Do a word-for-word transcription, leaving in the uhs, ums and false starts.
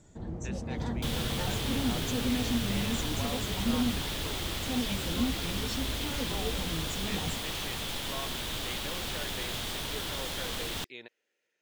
This next week, in